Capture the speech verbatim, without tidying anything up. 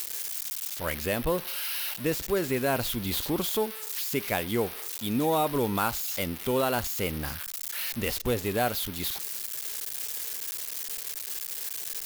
Por ejemplo, después de dar su discurso, se calló y no habló más en toda la cena. Después de dar su discurso,